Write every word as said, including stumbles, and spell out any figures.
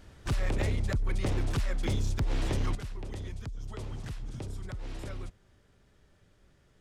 Plan A, never need a plan B. Stick to your memory and this is where we go. So now I'm telling